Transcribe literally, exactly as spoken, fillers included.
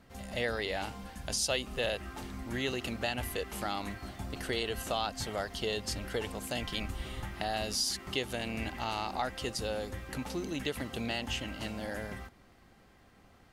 area, a site that really can benefit from the creative thoughts of our kids and critical thinking, has given uh, our kids a completely different dimension in their